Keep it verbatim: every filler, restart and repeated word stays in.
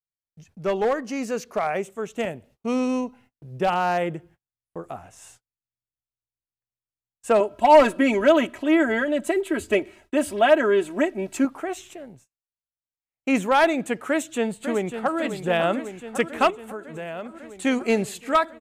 the Lord Jesus Christ, verse ten, who died for us. So Paul is being really clear here, and it's interesting. This letter is written to Christians. He's writing to Christians to encourage them, to comfort them, to instruct